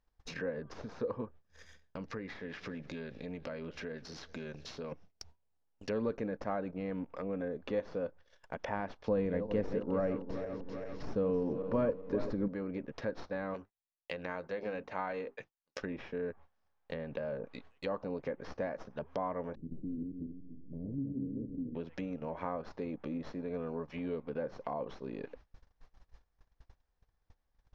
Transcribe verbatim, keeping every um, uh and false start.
dreads, so I'm pretty sure it's pretty good. Anybody with dreads is good. So they're looking to tie the game. I'm gonna guess a, a pass play, and I guess it right. So, but they're still gonna be able to get the touchdown, and now they're gonna tie it. Pretty sure. And uh, y'all can look at the stats at the bottom. Was being Ohio State, but you see they're gonna review it, but that's obviously it.